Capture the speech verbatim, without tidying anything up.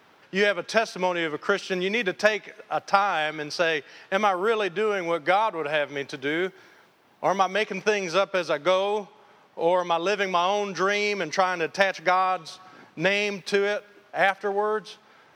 you have a testimony of a Christian, you need to take a time and say, am I really doing what God would have me to do? Or am I making things up as I go? Or am I living my own dream and trying to attach God's name to it afterwards?